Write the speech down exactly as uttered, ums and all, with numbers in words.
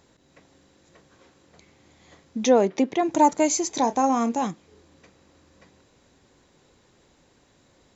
джой ты прям краткая сестра таланта